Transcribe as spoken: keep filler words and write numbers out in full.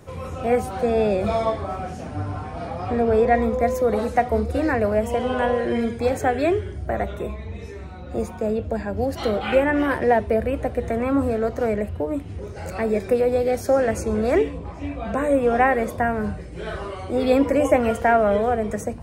Este, le voy a ir a limpiar su orejita con quina. Le voy a hacer una limpieza bien para que esté ahí pues a gusto. Vieran la, la perrita que tenemos y el otro del Scooby. Ayer que yo llegué sola sin él, va a llorar estaban. Y bien triste han estado ahora. Entonces